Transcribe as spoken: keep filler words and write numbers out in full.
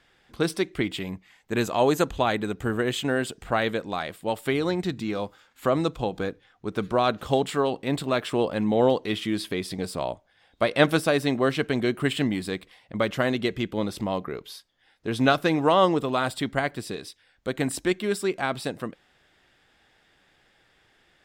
simplistic preaching that is always applied to the parishioner's private life, while failing to deal from the pulpit with the broad cultural, intellectual, and moral issues facing us all, by emphasizing worship and good Christian music, and by trying to get people into small groups. There's nothing wrong with the last two practices, but conspicuously absent from